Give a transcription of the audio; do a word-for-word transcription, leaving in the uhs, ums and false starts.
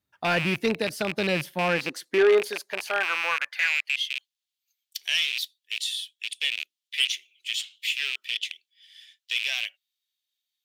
Uh, do you think that's something as far as experience is concerned, or more of a talent issue? I think it's it's it's been pitching, just pure pitching. They got a